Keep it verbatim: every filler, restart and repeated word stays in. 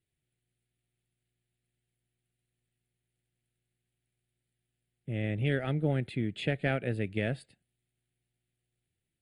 And here I'm going to check out as a guest.